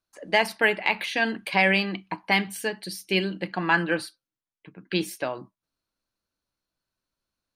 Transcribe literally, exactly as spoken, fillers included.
Desperate action, Karin attempts to steal the commander's pistol.